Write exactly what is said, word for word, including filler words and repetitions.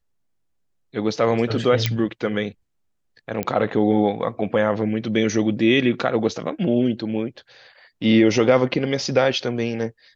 Eu gostava Você muito do acha que é? Westbrook também. Era um cara que eu acompanhava muito bem o jogo dele, e, cara, eu gostava muito, muito. E eu jogava aqui na minha cidade também, né?